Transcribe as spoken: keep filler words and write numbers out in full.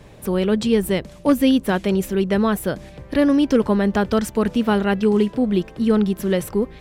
elogieze. O zeiță a tenisului de masă. Renumitul comentator sportiv al radioului public, Ion Ghițulescu,